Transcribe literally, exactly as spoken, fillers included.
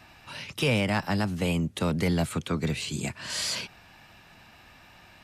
che era all'avvento della fotografia.